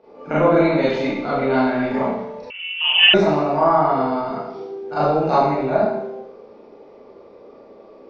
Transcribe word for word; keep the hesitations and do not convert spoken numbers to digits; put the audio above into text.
ரொம்ப பெரிய முயற்சி அப்படின்னு நாங்கள் நினைக்கிறோம். சம்பந்தமாக அதுவும் தமிழில்